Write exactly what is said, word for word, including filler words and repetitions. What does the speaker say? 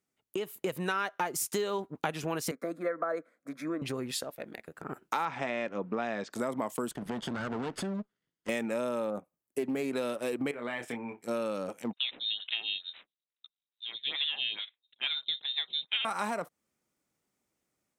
If if not, I still, I just want to say thank you to everybody. Did you enjoy yourself at MechaCon? I had a blast because that was my first convention I ever went to, and uh, it made a it made a lasting uh. Imp- I had a